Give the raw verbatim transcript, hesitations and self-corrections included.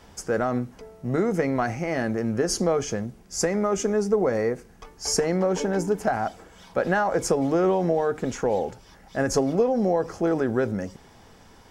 That I'm moving my hand in this motion, same motion as the wave, same motion as the tap, but now it's a little more controlled and it's a little more clearly rhythmic.